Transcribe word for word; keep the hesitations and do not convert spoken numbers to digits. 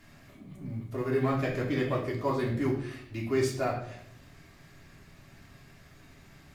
Proveremo anche a capire qualche cosa in più di questa